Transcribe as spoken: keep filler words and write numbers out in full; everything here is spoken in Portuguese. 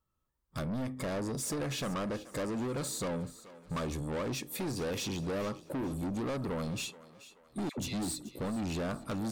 A minha casa será chamada casa de oração, mas vós fizestes dela covil de ladrões. E eu disse, quando já